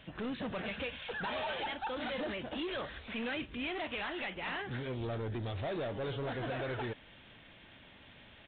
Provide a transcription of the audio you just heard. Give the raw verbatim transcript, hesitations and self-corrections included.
Incluso porque es que vamos a quedar todo derretido. Si no hay piedra que valga ya. La retina falla. ¿Cuáles son las que están derretidas?